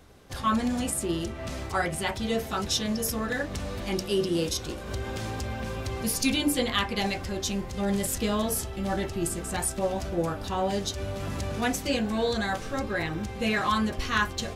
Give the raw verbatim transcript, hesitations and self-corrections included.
commonly see are executive function disorder and A D H D. The students in academic coaching learn the skills in order to be successful for college. Once they enroll in our program, they are on the path to